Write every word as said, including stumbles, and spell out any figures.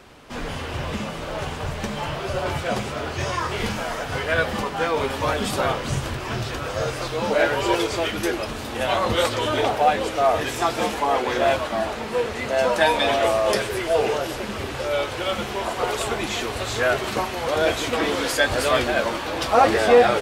We have a hotel with five stars. Where is it? On the river. Yeah, with five stars. It's not that far away. We have, we have ten minutes. Uh, Swedish shows. Yeah. Well, that's really satisfying. I like to see it.